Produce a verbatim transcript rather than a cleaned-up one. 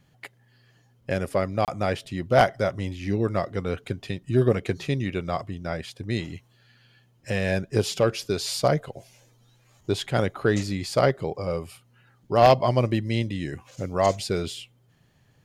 And if I'm not nice to you back, that means you're not going to continue. You're going to continue to not be nice to me. And it starts this cycle, this kind of crazy cycle of, Rob, I'm going to be mean to you. And Rob says,